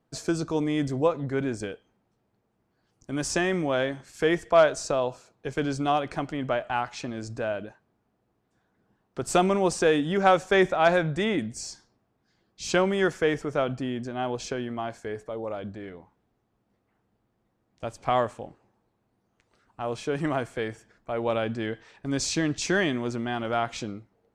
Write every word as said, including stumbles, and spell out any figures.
physical needs, what good is it? In the same way, faith by itself, if it is not accompanied by action, is dead. But someone will say, you have faith, I have deeds. Show me your faith without deeds, and I will show you my faith by what I do. That's powerful. I will show you my faith by what I do. And this centurion was a man of action.